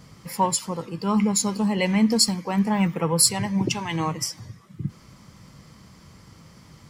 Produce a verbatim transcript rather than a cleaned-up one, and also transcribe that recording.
El fósforo y todos los otros elementos se encuentran en proporciones mucho menores.